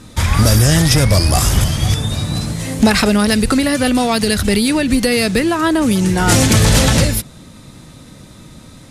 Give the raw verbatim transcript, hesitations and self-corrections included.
منال جاب الله. مرحبا واهلا بكم الى هذا الموعد الاخباري، والبدايه بالعناوين.